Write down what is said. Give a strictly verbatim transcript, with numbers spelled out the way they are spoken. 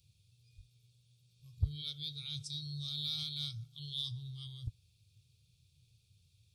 وكل بدعة ضلالة. اللهم وفق